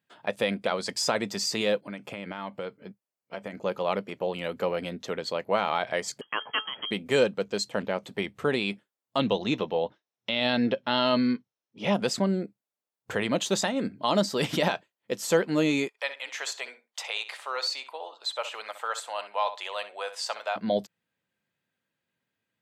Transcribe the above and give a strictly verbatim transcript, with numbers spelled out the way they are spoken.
I think I was excited to see it when it came out, but it, I think like a lot of people, you know, going into it is like, wow, I, I be good, but this turned out to be pretty unbelievable. And um, yeah, this one pretty much the same, honestly. Yeah, it's certainly an interesting take for a sequel, especially when the first one, while dealing with some of that multi